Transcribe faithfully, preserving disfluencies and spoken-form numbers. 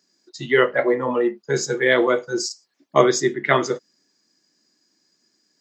to Europe that we normally persevere with is obviously becomes a